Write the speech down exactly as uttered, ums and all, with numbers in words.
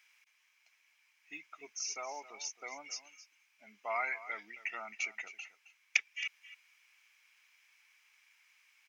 He could sell the stones and buy a return ticket.